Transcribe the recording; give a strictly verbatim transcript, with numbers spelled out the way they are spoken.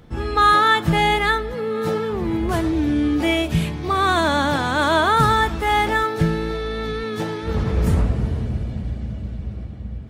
Mataram Vande Mataram.